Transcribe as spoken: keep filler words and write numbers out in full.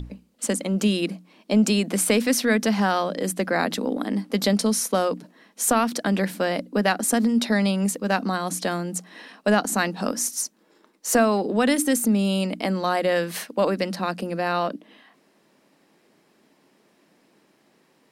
It says, indeed, indeed, the safest road to hell is the gradual one, the gentle slope, soft underfoot, without sudden turnings, without milestones, without signposts. So what does this mean in light of what we've been talking about?